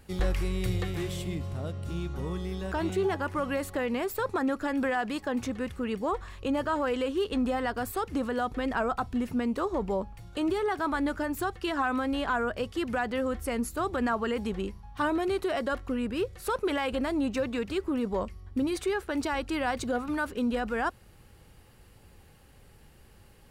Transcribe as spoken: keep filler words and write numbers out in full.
country लगा progress करने सब मनुखन बरा भी कंट्रीब्यूट करिबो इनगा होइले ही इंडिया लगा सब डेवलपमेंट और अपलिफ्टमेंट होबो इंडिया लगा मनुखन सब के हार्मनी और एकी ब्रदरहुड सेंस तो बनावले दिबी हार्मनी तो एडॉप्ट करिबी सब मिलाई गेना निजर ड्यूटी करिबो ministry of Panchayati Raj government of India बरा